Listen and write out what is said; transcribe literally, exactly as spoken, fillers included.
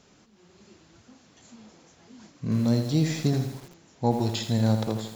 найди фильм облачный атлас